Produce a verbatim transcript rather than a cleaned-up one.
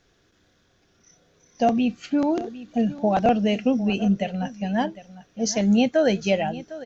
Toby Flood, el jugador de rugby internacional, es el nieto de Gerald.